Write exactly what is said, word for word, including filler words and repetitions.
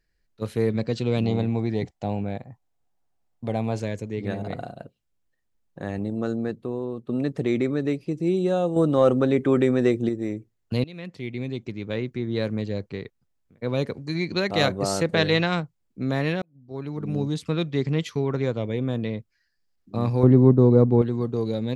तो फिर मैं कहा चलो एनिमल हम्म, मूवी देखता हूँ मैं। बड़ा मज़ा आया था देखने में। यार एनिमल में तो तुमने थ्री डी में देखी थी या वो नॉर्मली टू डी में देख ली थी? नहीं नहीं, मैंने थ्री डी में देखी थी भाई, पीवीआर में जाके। मैं भाई क्योंकि पता है क्या, क्या इससे बात है। पहले ना मैंने ना बॉलीवुड हम्म। मूवीज में तो देखने ही छोड़ दिया था भाई मैंने। हम्म। हॉलीवुड हो गया, बॉलीवुड हो गया, मैं